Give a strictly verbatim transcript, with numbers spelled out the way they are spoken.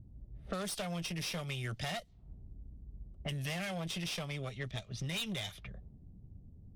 First, I want you to show me your pet, and then I want you to show me what your pet was named after.